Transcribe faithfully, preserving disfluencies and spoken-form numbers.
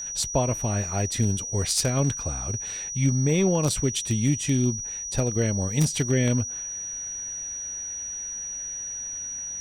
Spotify, iTunes, or SoundCloud. You may want to switch to YouTube, Telegram, or Instagram.